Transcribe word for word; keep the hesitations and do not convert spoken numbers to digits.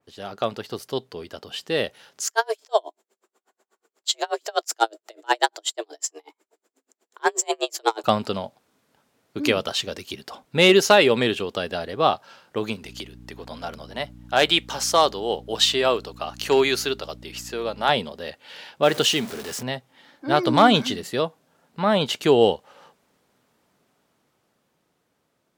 じゃあアカウント一つ取っておいたとして、使う人、違う人が使うって場合だとしてもですね、安全にそのアカウントの受け渡しができると、うん、メールさえ読める状態であればログインできるっていうことになるのでね、 アイディー パスワードを教え合うとか共有するとかっていう必要がないので割とシンプルですね。であと毎日ですよ、毎日今日